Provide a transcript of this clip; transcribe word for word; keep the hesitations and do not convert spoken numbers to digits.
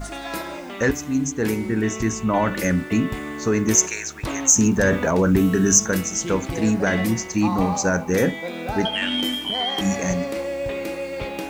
Else means the linked list is not empty. So in this case, we can see that our linked list consists of three values, three nodes are there with them, E and E.